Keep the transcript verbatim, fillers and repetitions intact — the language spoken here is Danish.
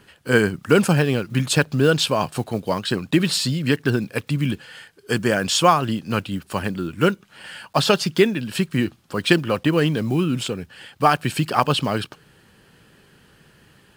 øh, lønforhandlinger ville tage et medansvar for konkurrenceevnen. Det vil sige i virkeligheden, at de ville være ansvarlige, når de forhandlede løn. Og så til gengæld fik vi for eksempel, og det var en af modydelserne, var, at vi fik arbejdsmarkeds